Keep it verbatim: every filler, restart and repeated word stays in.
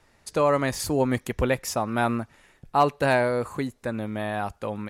stör mig så mycket på Leksand, men allt det här skiten nu med att de